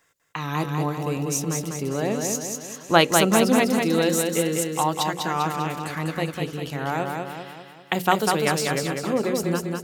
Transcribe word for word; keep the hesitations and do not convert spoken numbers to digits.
add more things to my to-do list. Like, like sometimes when my to-do list is all checked off and I've kind of like taken care of, I felt this way yesterday. I'm like, oh, there's nothing.